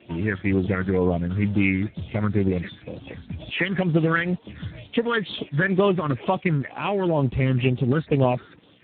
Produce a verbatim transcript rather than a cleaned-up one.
if he was going to do a run-in. He'd be coming through the entrance. Shane comes to the ring. Triple H then goes on a fucking hour-long tangent listing off